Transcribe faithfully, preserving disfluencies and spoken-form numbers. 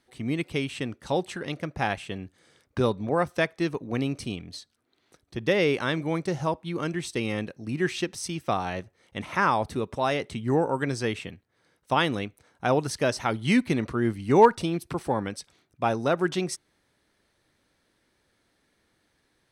communication, culture, and compassion build more effective winning teams. Today, I'm going to help you understand Leadership C five and how to apply it to your organization. Finally, I will discuss how you can improve your team's performance by leveraging